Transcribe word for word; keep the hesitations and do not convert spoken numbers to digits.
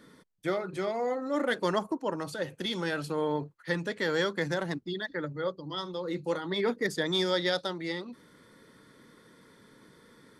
Yo, yo lo reconozco por, no sé, streamers o gente que veo que es de Argentina, que los veo tomando, y por amigos que se han ido allá también.